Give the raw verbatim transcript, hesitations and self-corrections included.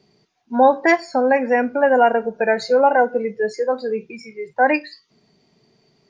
Moltes són l'exemple de la recuperació o la reutilització dels edificis històrics.